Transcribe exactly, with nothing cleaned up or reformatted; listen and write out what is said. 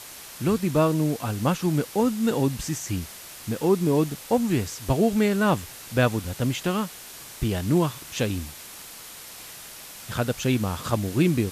לא דיברנו על משהו מאוד מאוד בסיסי, מאוד מאוד obvious, ברור מאליו, בעבודת המשטרה, פענוח פשעים. אחד הפשעים החמורים ביותר